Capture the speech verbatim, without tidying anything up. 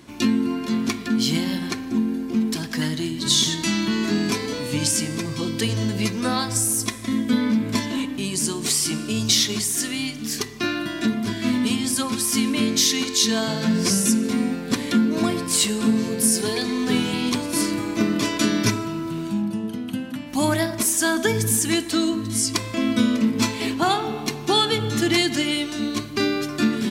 Є така річ, вісім годин від нас, і зовсім інший світ, і зовсім інший час. Миттю дзвенить, поряд сади цвітуть, а в повітрі дим.